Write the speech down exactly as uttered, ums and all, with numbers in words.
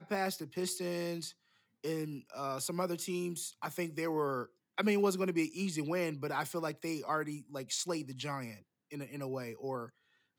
past the Pistons and uh, some other teams, I think they were. I mean, it wasn't going to be an easy win, but I feel like they already like slayed the giant in a, in a way, or